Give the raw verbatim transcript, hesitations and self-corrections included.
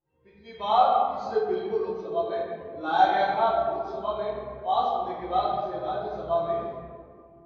पिछली बार इस बिल को लोकसभा में लाया गया था। लोकसभा में पास होने के बाद इसे राज्यसभा में